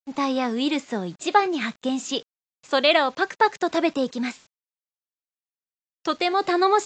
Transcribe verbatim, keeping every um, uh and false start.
体やウイルスを一番に発見し、それらをパクパクと食べていきます。とても頼もし